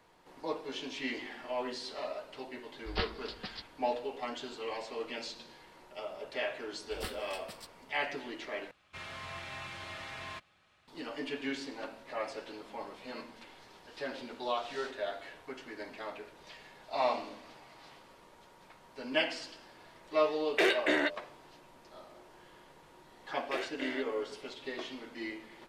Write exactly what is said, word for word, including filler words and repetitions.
Multiple position, she always uh, told people to work with multiple punches, and also against uh, attackers that uh, actively try to, you know, introducing that concept in the form of him attempting to block your attack, which we then counter. Um, the next level of uh, uh, complexity or sophistication would be